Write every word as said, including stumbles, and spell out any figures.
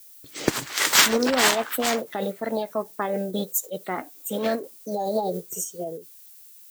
Mundu aberatzean Kaliforniako Palm Beach eta Zinon ia-ia iritsi ziren.